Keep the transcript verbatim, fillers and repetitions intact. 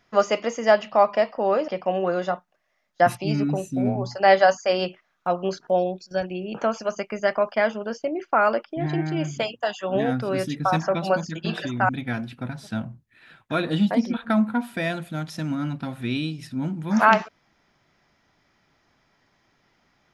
Se você precisar de qualquer coisa, que como eu já, já fiz o Sim, sim. concurso, né? Já sei alguns pontos ali. Então, se você quiser qualquer ajuda, você me fala que a gente Ah, senta ah, junto, eu eu sei te que eu sempre passo posso algumas contar dicas, contigo. tá? Obrigado de coração. Olha, a gente tem que Imagina. marcar um café no final de semana, talvez. Vamos, vamos Ai,